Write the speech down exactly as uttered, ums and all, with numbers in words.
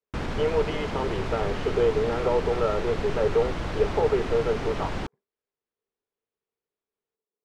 樱木第一场比赛是对陵南高中的练习赛中以后备身份出场。